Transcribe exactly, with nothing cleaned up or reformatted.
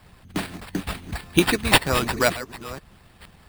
Each of these codes represents